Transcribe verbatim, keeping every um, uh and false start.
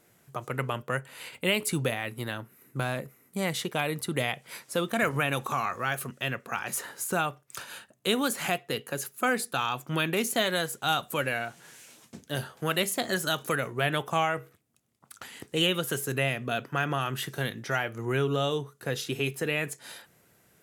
bumper to bumper. It ain't too bad, you know, but yeah, she got into that. So we got a rental car, right, from Enterprise. So it was hectic because first off, when they set us up for the uh, when they set us up for the rental car, they gave us a sedan, but my mom, she couldn't drive real low because she hates sedans.